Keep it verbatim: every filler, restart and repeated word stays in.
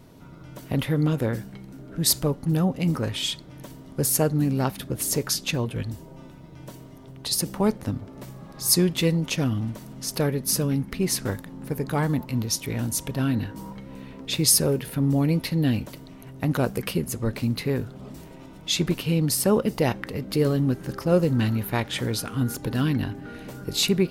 And her mother, who spoke no English, was suddenly left with six children. To support them, Su Jin Chong started sewing piecework for the garment industry on Spadina. She sewed from morning to night and got the kids working too. She became so adept at dealing with the clothing manufacturers on Spadina that she